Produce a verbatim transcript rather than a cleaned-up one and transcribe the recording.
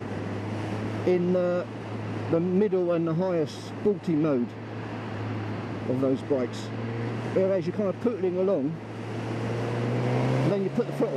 in the, the middle and the highest sporty mode of those bikes, whereas you're kind of pootling along and then you put the throttle